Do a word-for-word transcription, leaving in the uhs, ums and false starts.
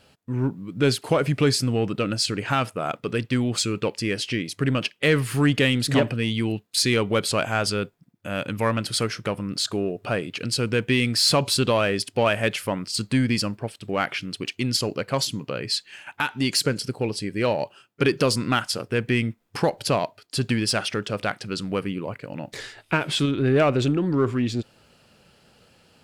there's quite a few places in the world that don't necessarily have that, but they do also adopt E S Gs. Pretty much every games company yep. you'll see a website has a uh, environmental social governance score page, and so they're being subsidized by hedge funds to do these unprofitable actions which insult their customer base at the expense of the quality of the art. But it doesn't matter. They're being propped up to do this astroturfed activism, whether you like it or not. Absolutely, they are. There's a number of reasons.